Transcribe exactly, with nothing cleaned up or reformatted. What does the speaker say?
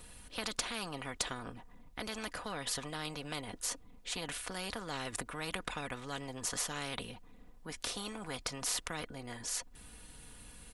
He had a tang in her tongue, and in the course of ninety minutes, she had flayed alive the greater part of London society, with keen wit and sprightliness.